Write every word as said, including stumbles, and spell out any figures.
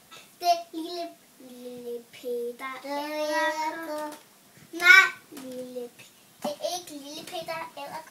Det lille, lille Peter Edderkop. Nej, lille Peter. Det er ikke lille Peter Edderkop.